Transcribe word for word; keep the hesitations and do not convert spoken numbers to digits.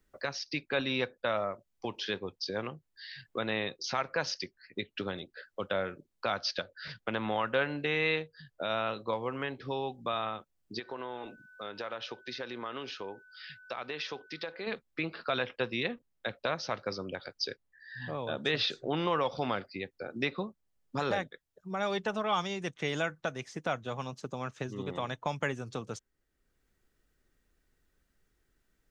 Sarcastically একটা portray করছে, জানো, মানে সার্কাস্টিক একটুখানি ওটার কাজটা। মানে মডার্ন ডে গভর্নমেন্ট হোক বা যে কোনো আহ, যারা শক্তিশালী মানুষ হোক, তাদের শক্তিটাকে পিঙ্ক কালারটা দিয়ে একটা সার্কাজম দেখাচ্ছে। ও আহ, আচ্ছা বেশ আচ্ছা। অন্য রকম আর কি, একটা দেখো, ভাল হ্যাঁ, লাগবে। মানে ওইটা ধরো আমি এই যে ট্রেলারটা দেখছি তার, যখন হচ্ছে তোমার ফেসবুকে তো হুম। অনেক কম্প্যারিজন চলতেছে